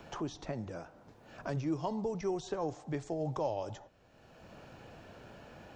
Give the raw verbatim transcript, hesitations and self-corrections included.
'twas tender, and you humbled yourself before God.